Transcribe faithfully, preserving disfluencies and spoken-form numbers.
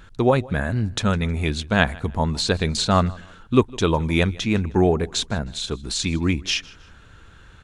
The white man, turning his back upon the setting sun, looked along the empty and broad expanse of the sea reach.